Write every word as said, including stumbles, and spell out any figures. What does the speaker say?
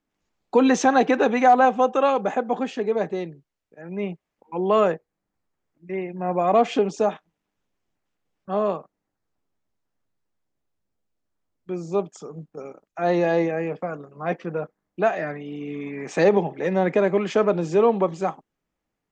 كل سنه كده بيجي عليا فتره بحب اخش اجيبها تاني. فاهمني؟ والله. ليه ما بعرفش امسحها. اه بالظبط انت. اي اي اي فعلا معاك في ده. لا يعني سايبهم، لان انا كده كل شويه بنزلهم بمسحهم.